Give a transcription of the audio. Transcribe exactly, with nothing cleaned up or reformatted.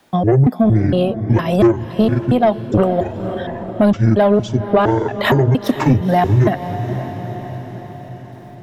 มันคงมีหลายอย่างที่ที่เรากลัวบางทีเรารู้สึกว่าถ้าไม่คิดถึงแล้วเนี่ย